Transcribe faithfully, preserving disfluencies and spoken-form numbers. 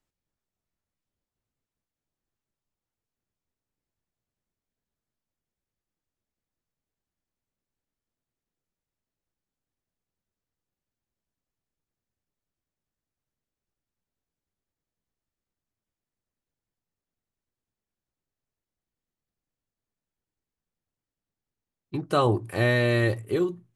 Então, é, eu